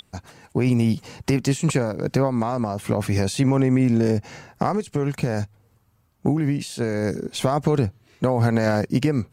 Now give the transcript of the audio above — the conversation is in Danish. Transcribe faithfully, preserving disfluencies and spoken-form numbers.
uenig i. Det, det synes jeg, det var meget, meget fluffy her. Simon Emil øh, Ammitzbøll kan muligvis øh, svare på det, når han er igennem.